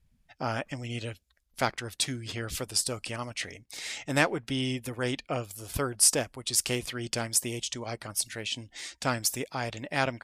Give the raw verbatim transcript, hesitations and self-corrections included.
uh, and we need a factor of two here for the stoichiometry. And that would be the rate of the third step, which is K three times the H two I concentration times the iodine atom